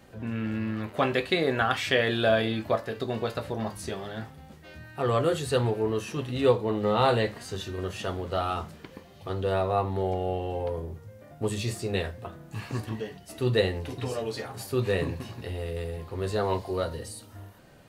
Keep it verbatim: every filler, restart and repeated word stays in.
Mm, quando è che nasce il, il quartetto con questa formazione? Allora, noi ci siamo conosciuti, io con Alex ci conosciamo da quando eravamo musicisti in erba. Studenti. Studenti. Tuttora lo siamo. Studenti, eh, come siamo ancora adesso.